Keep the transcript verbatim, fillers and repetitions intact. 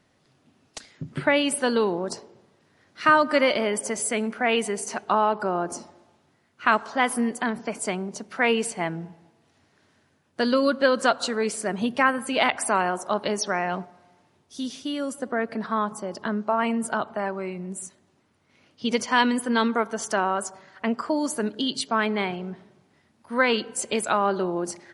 Praise the Lord. How good it is to sing praises to our God. How pleasant and fitting to praise him. The Lord builds up Jerusalem. He gathers the exiles of Israel. He heals the brokenhearted and binds up their wounds. He determines the number of the stars and calls them each by name. Great is our Lord